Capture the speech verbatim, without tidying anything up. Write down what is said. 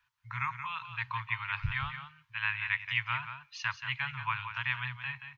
Grupo de configuración de la directiva se aplican voluntariamente